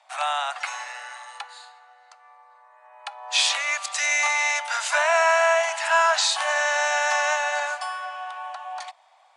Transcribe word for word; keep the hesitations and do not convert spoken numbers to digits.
Vakes Shifti beveit Hashem